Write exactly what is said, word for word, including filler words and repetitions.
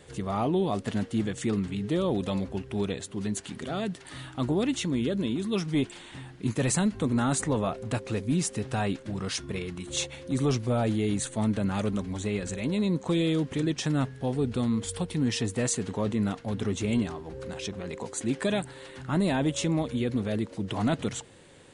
festivalu Alternative film video u Domu kulture Studentski grad, a govorit ćemo i o jednoj izložbi interesantnog naslova Dakle, vi ste taj Uroš Predić. Izložba je iz Fonda Narodnog muzeja Zrenjanin, koja je upriličena povodom sto šezdeset godina od rođenja ovog našeg velikog slikara, a najavit ćemo i jednu veliku donatorsku